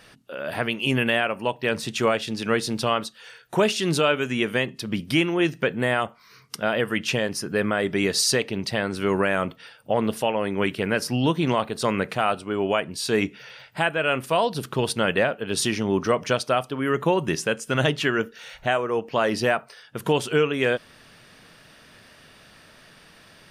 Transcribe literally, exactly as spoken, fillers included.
uh, having in and out of lockdown situations in recent times. Questions over the event to begin with, but now uh, every chance that there may be a second Townsville round on the following weekend. That's looking like it's on the cards. We will wait and see how that unfolds. Of course, no doubt, a decision will drop just after we record this. That's the nature of how it all plays out. Of course, earlier